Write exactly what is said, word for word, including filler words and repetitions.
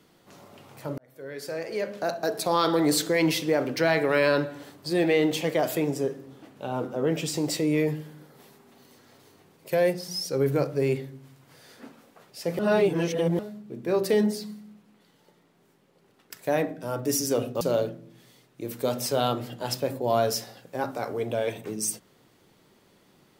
Come back through. So, yep, at, at time on your screen you should be able to drag around, zoom in, check out things that um, are interesting to you. Okay, so we've got the second with built-ins. Okay, uh, this is a so you've got um, aspect-wise out that window is